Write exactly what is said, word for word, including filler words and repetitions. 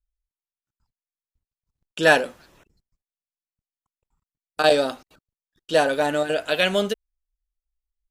Claro, ahí va. Claro, acá no, acá en Monte